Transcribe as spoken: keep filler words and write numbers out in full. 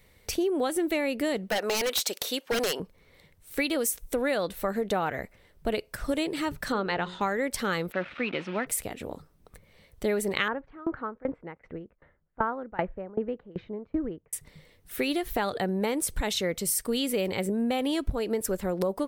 team wasn't very good, but managed to keep winning. Frida was thrilled for her daughter, but it couldn't have come at a harder time for Frida's work schedule. There was an out-of-town conference next week, followed by family vacation in two weeks. Frida felt immense pressure to squeeze in as many appointments with her local